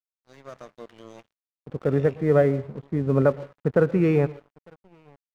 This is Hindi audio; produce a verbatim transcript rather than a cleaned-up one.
वही बात आप बोल रहे हो। तो कर ही सकती है भाई, उसकी तो मतलब फितरत ही यही है।